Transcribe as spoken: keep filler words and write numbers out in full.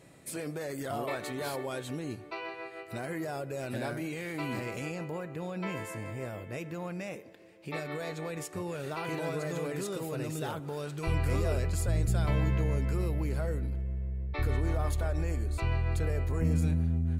Sitting back, y'all watching, y'all watch me. And I hear y'all down there, and I be hearing you. Hey, and boy doing this, and hell, they doing that. He done graduated school, and lock boys doing good school, and them lock boys doing good. Yeah, at the same time, when we doing good, we hurting. Cause we lost our niggas to that prison.